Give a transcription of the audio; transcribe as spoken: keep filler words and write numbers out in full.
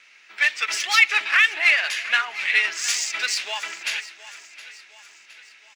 Bits of sleight of hand here. Now, Mister Swap.